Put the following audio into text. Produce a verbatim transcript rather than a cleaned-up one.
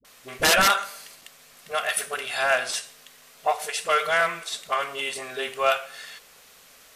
better. Not everybody has Office programs. I'm using Libre